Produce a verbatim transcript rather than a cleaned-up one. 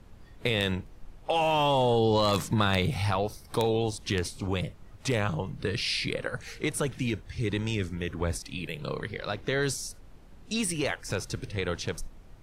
and all of my health goals just went down the shitter. It's like the epitome of Midwest eating over here. Like, there's easy access to potato chips